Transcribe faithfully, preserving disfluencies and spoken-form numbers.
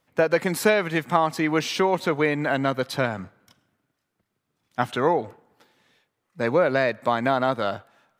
that the Conservative Party was sure to win another term. After all, they were led by none other